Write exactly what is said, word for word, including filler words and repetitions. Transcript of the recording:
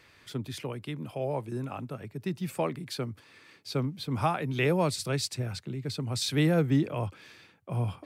som de slår igennem hårdere ved end andre, ikke? Og det er de folk, ikke, som, som, som har en lavere stresstærskel, ikke? Og som har sværere ved at, at,